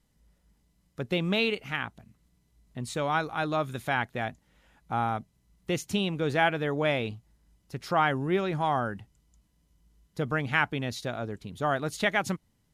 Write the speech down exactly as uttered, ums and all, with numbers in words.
But they made it happen. And so I, I love the fact that uh, this team goes out of their way to try really hard to bring happiness to other teams. All right, let's check out some